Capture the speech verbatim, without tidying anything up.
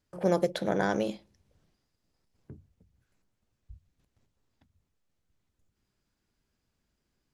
qualcuno che tu non ami.